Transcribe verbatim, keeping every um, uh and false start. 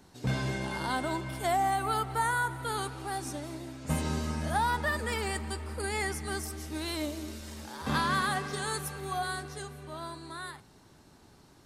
I don't care about the presents underneath the Christmas tree. I just want you for my